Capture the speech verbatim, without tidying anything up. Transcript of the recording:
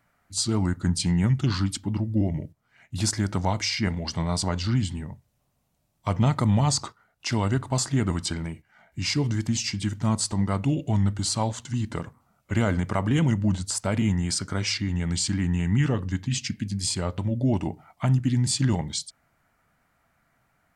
Целые континенты жить по-другому, если это вообще можно назвать жизнью. Однако Маск – человек последовательный. Еще в две тысячи девятнадцатом году он написал в Твиттер: «Реальной проблемой будет старение и сокращение населения мира к две тысячи пятидесятому году, а не перенаселенность».